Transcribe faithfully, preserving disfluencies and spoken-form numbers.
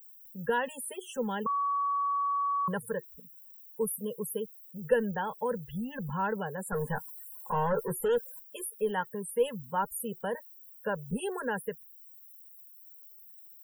गाड़ी से शुमाली नफरत थी। उसने उसे गंदा और भीड़ भाड़ वाला समझा और उसे इस इलाके से वापसी पर कभी मुनासिब